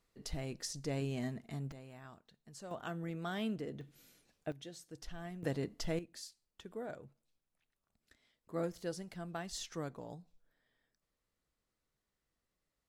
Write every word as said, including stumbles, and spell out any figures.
it takes day in and day out. And so I'm reminded of just the time that it takes to grow. Growth doesn't come by struggle.